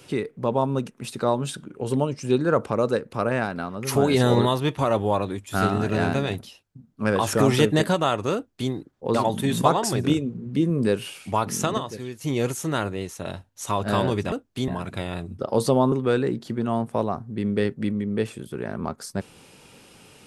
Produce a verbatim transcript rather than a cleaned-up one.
ki babamla gitmiştik almıştık. O zaman üç yüz elli lira para da para yani anladın mı? Çok Hani o inanılmaz bir para bu arada, üç yüz elli ha lira ne yani demek? evet şu Asgari an ücret tabii ne ki kadardı? o z- bin altı yüz falan max mıydı? bin bindir Baksana asgari nedir? ücretin yarısı neredeyse. Salkano bir Evet de. Bin yani marka yani. da- o zamanlar böyle iki bin on falan bin bin beş yüzdür yani max ne